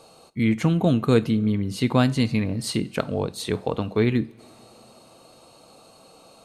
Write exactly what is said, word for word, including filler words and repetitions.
与中共各地秘密机关进行联系，掌握其活动规律。